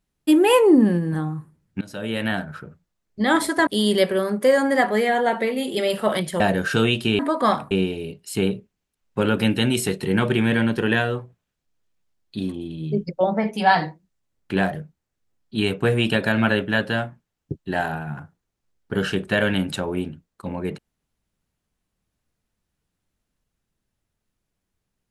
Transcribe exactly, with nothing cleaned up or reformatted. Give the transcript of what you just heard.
Tremendo. No sabía nada yo. No, yo también. Y le pregunté dónde la podía ver la peli y me dijo en Show. Claro, yo vi que Un poco. eh, se, por lo que entendí, se estrenó primero en otro lado Sí, y tipo un festival. claro, y después vi que acá en Mar del Plata la proyectaron en Chauvin, como que